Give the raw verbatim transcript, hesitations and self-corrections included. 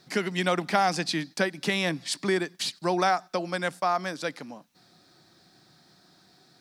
Cook them, you know, them kinds that you take the can, split it, roll out, throw them in there five minutes, they come up.